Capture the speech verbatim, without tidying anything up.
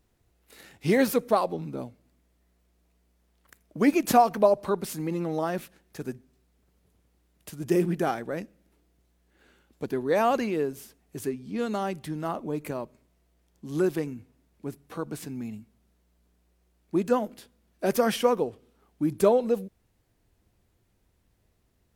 Here's the problem, though. We could talk about purpose and meaning in life to the, to the day we die, right? But the reality is, is that you and I do not wake up living with purpose and meaning. We don't. That's our struggle. We don't live